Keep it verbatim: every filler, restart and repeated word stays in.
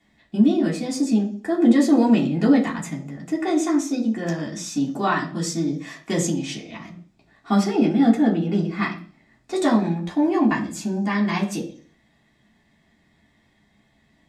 里面有些事情根本就是我每年都会达成的，这更像是一个习惯或是个性使然，好像也没有特别厉害。这种通用版的清单来解